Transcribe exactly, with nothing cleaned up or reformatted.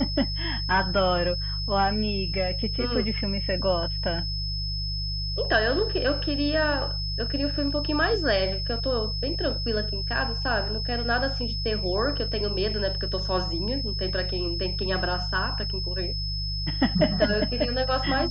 Adoro. Ô, amiga, que tipo de Hum. filme você gosta? Então, eu não, que- eu queria, eu queria um filme um pouquinho mais leve, porque eu tô bem tranquila aqui em casa, sabe? Não quero nada assim de terror, que eu tenho medo, né? Porque eu tô sozinha, não tem para quem, não tem quem abraçar, pra quem correr. Então, eu queria um negócio mais